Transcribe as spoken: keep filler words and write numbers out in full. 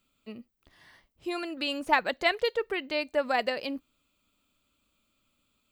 Human beings have attempted to predict the weather in